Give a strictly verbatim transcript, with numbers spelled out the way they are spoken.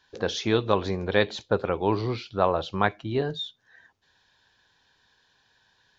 vegetació dels indrets pedregosos de les Màquies.